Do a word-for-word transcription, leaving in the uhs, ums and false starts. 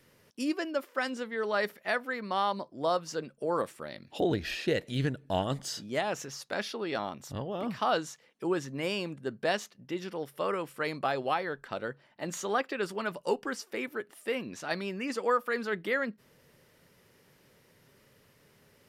Even the friends of your life, every mom loves an Aura frame. Holy shit, even aunts? Yes, especially aunts. Oh, wow. Because it was named the best digital photo frame by Wirecutter and selected as one of Oprah's favorite things. I mean, these Aura frames are guaranteed.